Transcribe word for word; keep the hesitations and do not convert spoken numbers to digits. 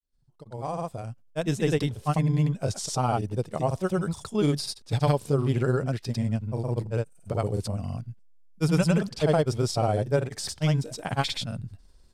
Golgotha, that is a defining aside that the author includes to help the reader understand a little bit about what's going on. This is another type of aside that explains its action.